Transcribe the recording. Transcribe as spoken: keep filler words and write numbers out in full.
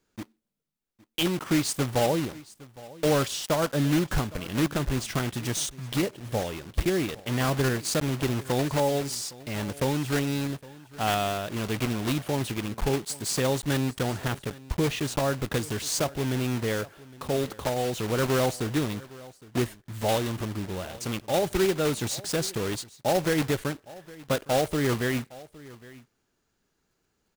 increase the volume or start a new company. A new company is trying to just get volume, period. And now they're suddenly getting phone calls and the phone's ringing. Uh, you know, they're getting lead forms, they're getting quotes. The salesmen don't have to push as hard because they're supplementing their cold calls or whatever else they're doing with volume from Google Ads. I mean, all three of those are success stories, all very different, but all three are very